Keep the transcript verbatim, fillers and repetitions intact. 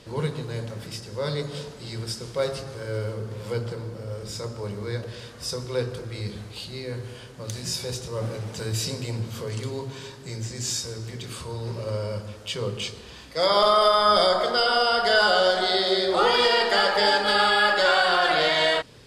в городе на этом фестивале и выступать uh, в этом uh, соборе. We are so glad to be here on this festival and uh, singing for you in this uh, beautiful uh, church. Как на горе, ой, как на